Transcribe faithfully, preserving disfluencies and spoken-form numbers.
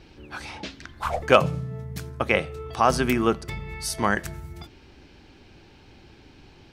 Okay, go. Okay, Pawsivy looked smart.